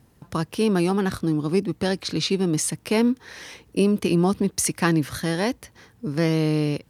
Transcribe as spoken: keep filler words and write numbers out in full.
פרקים, היום אנחנו עם רבית בפרק שלישי ומסכם עם טעימות מפסיקה נבחרת,